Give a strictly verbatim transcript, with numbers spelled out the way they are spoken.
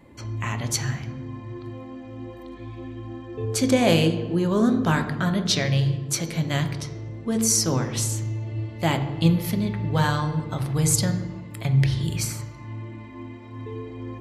at a time. Today, we will embark on a journey to connect with Source, that infinite well of wisdom and peace.